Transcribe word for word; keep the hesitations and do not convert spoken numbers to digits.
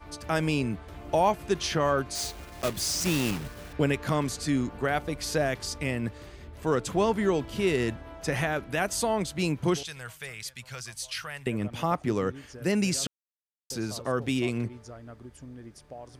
I mean, off the charts obscene when it comes to graphic sex, and for a twelve-year-old kid to have that song's being pushed in their face because it's trending and popular, then these services are being